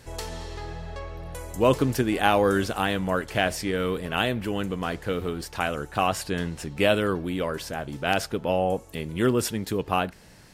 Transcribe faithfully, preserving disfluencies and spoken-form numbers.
Welcome to The Hours. I am Mark Cassio, and I am joined by my co-host Tyler Costin. Together, we are Savvy Basketball, and you're listening to a podcast